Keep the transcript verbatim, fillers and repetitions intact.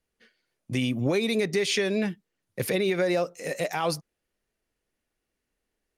The waiting edition, if any of it else